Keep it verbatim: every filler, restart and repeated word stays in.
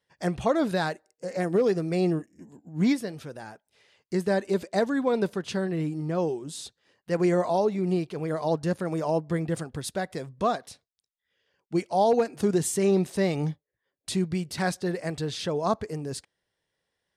And part of that, and really the main reason for that, is that if everyone in the fraternity knows that we are all unique and we are all different, we all bring different perspective, but we all went through the same thing to be tested and to show up in this,